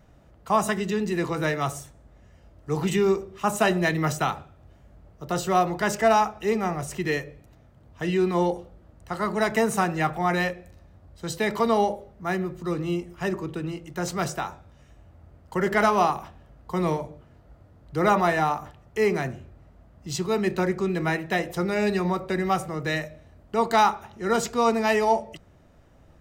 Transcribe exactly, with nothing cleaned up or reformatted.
川崎淳二でございます。ろくじゅうはっさいになりました。私は昔から映画が好きで、俳優の高倉健さんに憧れ、そしてこのマイムプロに入ることにいたしました。これからはこのドラマや映画に一生懸命取り組んでまいりたい、そのように思っておりますので、どうかよろしくお願いを。